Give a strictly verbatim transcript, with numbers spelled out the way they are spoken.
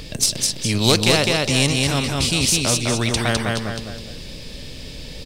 You look, you look at, at the income, income piece of your retirement. retirement.